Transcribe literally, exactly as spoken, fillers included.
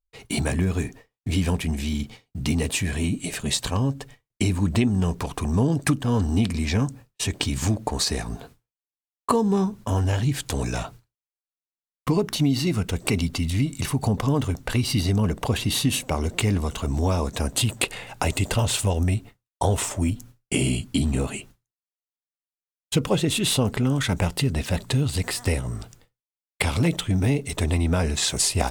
et malheureux, vivant une vie dénaturée et frustrante, et vous démenant pour tout le monde tout en négligeant ce qui vous concerne. Comment en arrive-t-on là? Pour optimiser votre qualité de vie, il faut comprendre précisément le processus par lequel votre moi authentique a été transformé, enfoui et ignoré. Ce processus s'enclenche à partir des facteurs externes, car l'être humain est un animal social.